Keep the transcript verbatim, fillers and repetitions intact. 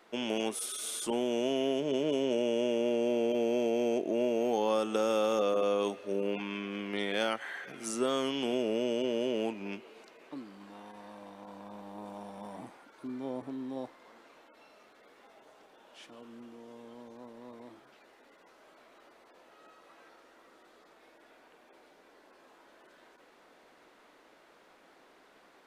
السوء ولا هم يحزنون. الله الله الله إن شاء الله.